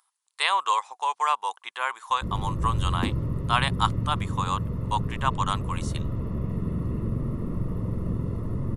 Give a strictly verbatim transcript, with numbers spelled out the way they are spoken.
তেওঁ দৰ্শকৰ পৰা বক্তৃতাৰ বিষয় আমন্ত্ৰণ জনাই তাৰে আঠটা বিষয়ত বক্তৃতা প্ৰদান কৰিছিল।